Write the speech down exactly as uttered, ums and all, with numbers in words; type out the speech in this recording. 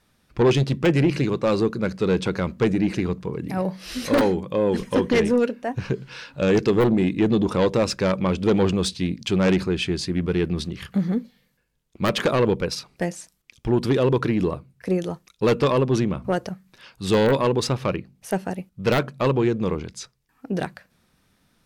Položím ti päť rýchlych otázok, na ktoré čakám päť rýchlych odpovedí. Oh. Oh, oh, okay. Je to veľmi jednoduchá otázka. Máš dve možnosti. Čo najrýchlejšie si vyber jednu z nich. Uh-huh. Mačka alebo pes? Pes. Plutvy alebo krídla? Krídla. Leto alebo zima? Leto. Zoo alebo safari? Safari. Drak alebo jednorožec? Drak.